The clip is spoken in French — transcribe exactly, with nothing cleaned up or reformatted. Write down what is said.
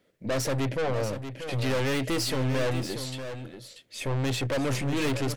Bah ça dépend, bah, ça dépend. Je te dis la vérité, si on met, à... si, si on met, je sais pas, moi je suis nul avec les